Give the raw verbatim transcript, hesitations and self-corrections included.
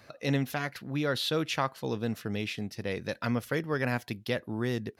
And in fact, we are so chock full of information today that I'm afraid we're going to have to get rid